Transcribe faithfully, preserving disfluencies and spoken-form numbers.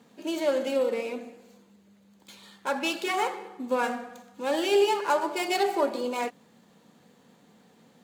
इतनी जल्दी हो रही है। अब ये क्या है, वन वन ले लिया, अब वो क्या कह रहा है फोर्टीन ऐड,